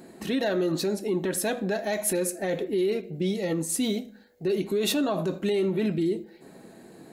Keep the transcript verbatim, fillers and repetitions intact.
three dimensions intercept the axes at A, B and C, the equation of the plane will be